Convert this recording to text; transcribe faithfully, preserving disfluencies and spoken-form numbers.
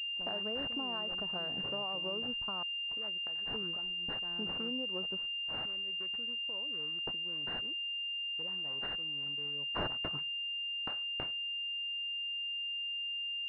I raised my eyes to her and saw a rosy palm. He seemed it was the